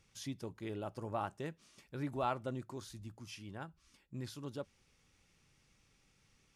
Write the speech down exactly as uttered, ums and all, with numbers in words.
sito che la trovate, riguardano i corsi di cucina. Ne sono già